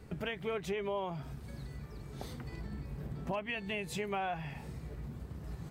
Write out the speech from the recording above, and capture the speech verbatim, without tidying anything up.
Priključimo pobjednicima